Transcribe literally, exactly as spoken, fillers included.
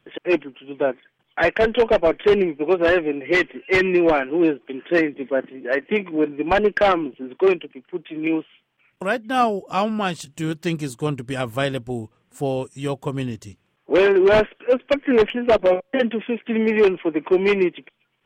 is able to do that. I can't talk about training because I haven't had anyone who has been trained, but I think when the money comes, it's going to be put in use. Right now, how much do you think is going to be available for your community? Well, we are expecting at least about ten to fifteen million for the community.